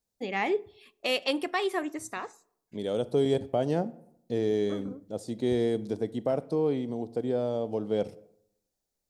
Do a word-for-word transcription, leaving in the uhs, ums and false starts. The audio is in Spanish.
General. Eh, ¿en qué país ahorita estás? Mira, ahora estoy en España, eh, Ujú. así que desde aquí parto y me gustaría volver.